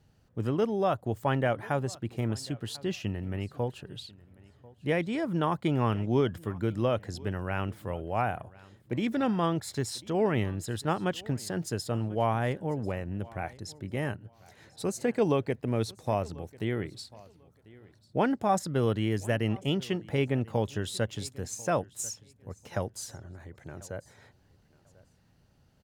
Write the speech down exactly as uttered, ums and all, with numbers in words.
With a little luck, we'll find out how this became a superstition in many cultures. The idea of knocking on wood for good luck has been around for a while, but even amongst historians, there's not much consensus on why or when the practice began. So let's take a look at the most plausible theories. One possibility is that in ancient pagan cultures such as the Celts, or Celts, I don't know how you pronounce that,